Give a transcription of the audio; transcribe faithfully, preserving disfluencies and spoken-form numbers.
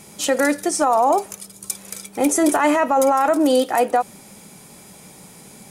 Sugars dissolve. And since I have a lot of meat, I don't